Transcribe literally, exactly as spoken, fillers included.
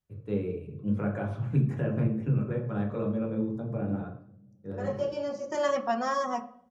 Este, un fracaso, literalmente, los empanadas colombianas no me gustan para nada. Pero es que aquí no existen las empanadas.